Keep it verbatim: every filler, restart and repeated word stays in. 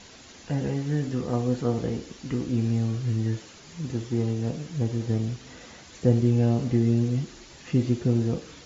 I'd rather do hours of like do email and just just be like that rather than standing out doing physical jobs.